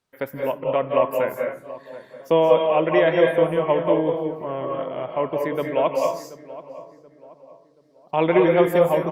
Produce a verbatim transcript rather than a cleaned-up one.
block, dot block size. So already I have shown you how to uh, how to see the blocks. Already we have seen how to